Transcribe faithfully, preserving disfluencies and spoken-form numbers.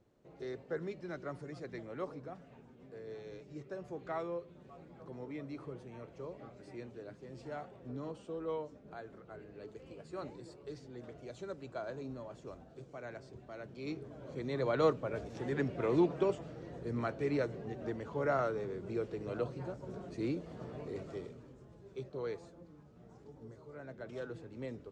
Eh, permite una transferencia tecnológica eh, y está enfocado, como bien dijo el señor Cho, el presidente de la agencia, no solo al, a la investigación, es, es la investigación aplicada, es la innovación, es para, las, para que genere valor, para que generen productos en materia de, de mejora de biotecnológica, ¿sí? Este, esto es, mejora la calidad de los alimentos.